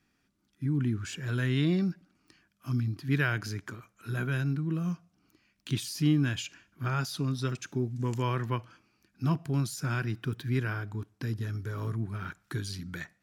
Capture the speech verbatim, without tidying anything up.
Július elején, amint virágzik a levendula, kis színes vászonzacskókba varva, napon szárított virágot tegyen be a ruhák közibe.